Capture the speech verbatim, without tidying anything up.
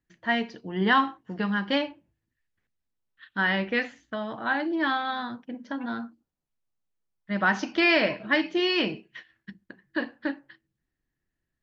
스타일 올려? 구경하게? 알겠어. 아니야. 괜찮아. 그래, 맛있게! 화이팅!